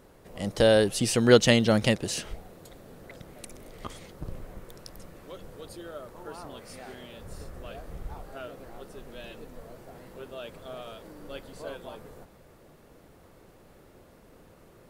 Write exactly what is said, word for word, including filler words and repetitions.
and to see some real change on campus. What, what's your uh, personal experience like? How, what's it been with like, uh, like you said, like